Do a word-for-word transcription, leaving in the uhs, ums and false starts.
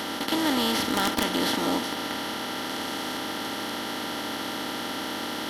Second one is MapReduce mode.